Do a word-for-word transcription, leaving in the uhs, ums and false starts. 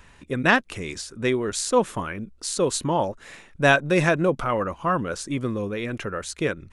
In that case, they were so fine, so small, that they had no power to harm us even though they entered our skin.